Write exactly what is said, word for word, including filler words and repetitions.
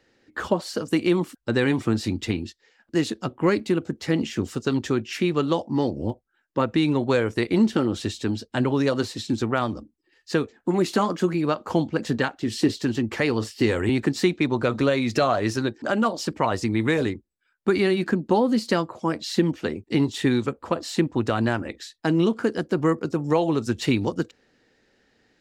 costs of the inf- their influencing teams. There's a great deal of potential for them to achieve a lot more by being aware of their internal systems and all the other systems around them. So when we start talking about complex adaptive systems and chaos theory, you can see people go glazed eyes, and, and not surprisingly, really. But, you know, you can boil this down quite simply into quite simple dynamics and look at, at, the, at the role of the team, what the